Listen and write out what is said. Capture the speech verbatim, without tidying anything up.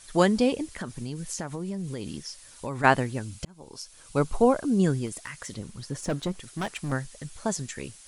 One day in company with several young ladies, or rather young devils, where poor Amelia's accident was the subject of much mirth and pleasantry,